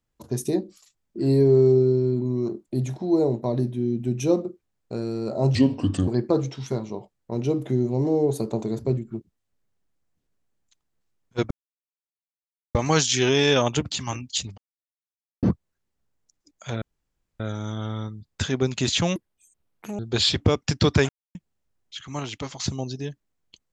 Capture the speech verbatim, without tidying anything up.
tester. Et, euh, et du coup, ouais, on parlait de, de job. Euh, un job Job que que tu t'aimes. n'aimerais pas du tout faire, genre. Un job que vraiment, ça t'intéresse pas du tout. Euh, bah, moi, je dirais un job qui m'en... qui- Euh, euh, très bonne question. Euh, bah, je sais pas, peut-être toi, t'as une... Parce que moi, j'ai pas forcément d'idée.